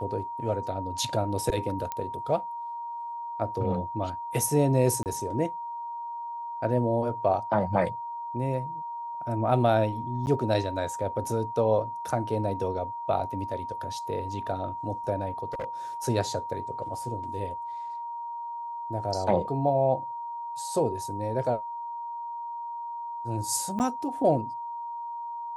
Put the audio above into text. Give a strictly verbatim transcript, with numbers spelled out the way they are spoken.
ほど言われたあの時間の制限だったりとか、あと、うん、まあ、エスエヌエス ですよね。あれもやっぱ、はいはい、ね、あの、あんま良くないじゃないですか。やっぱずっと関係ない動画バーって見たりとかして、時間もったいないこと費やしちゃったりとかもするんで、だから僕もそうですね。だから、うん、スマートフォン